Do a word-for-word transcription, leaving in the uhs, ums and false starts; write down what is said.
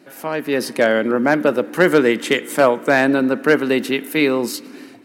Five years ago, and remember the privilege it felt then and the privilege it feels